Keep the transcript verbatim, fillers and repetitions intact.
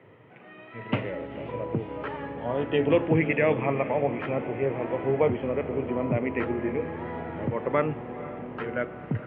মই টেবুলত পঢ়ি কেতিয়াও ভাল নাপাওঁ, মই বিচনাত পঢ়িয়ে ভাল পাওঁ। সৰুৰ পৰা বিচনাতে পঢ়োঁ, যিমান দামী টেবুল দিলোঁ। বৰ্তমান এইবিলাক